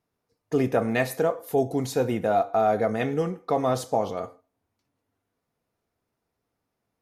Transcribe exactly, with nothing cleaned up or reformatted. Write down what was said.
Clitemnestra fou concedida a Agamèmnon com a esposa.